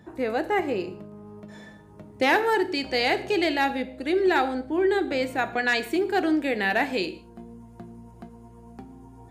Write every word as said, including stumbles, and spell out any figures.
ठेवत आहे। त्यावरती तयार केलेला व्हिप क्रीम लावून पूर्ण बेस आपण आयसिंग करून घेणार आहे।